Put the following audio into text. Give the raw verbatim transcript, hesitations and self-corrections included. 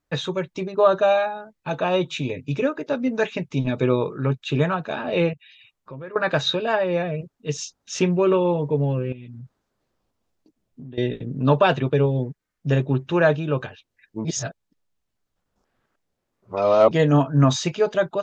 es súper típico acá, acá de Chile. Y creo que también de Argentina, pero los chilenos acá, eh, comer una cazuela eh, es símbolo como de, de, no patrio, pero de la cultura aquí local. Quizá. Ah, Que no, no sé qué otra cosa